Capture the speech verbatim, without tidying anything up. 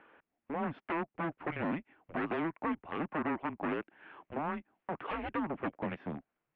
মোৰ ষ্টক পৰ্টফলিঅ'ই বজাৰতকৈ ভাল প্ৰদৰ্শন কৰাত মই উৎসাহিত অনুভৱ কৰিছোঁ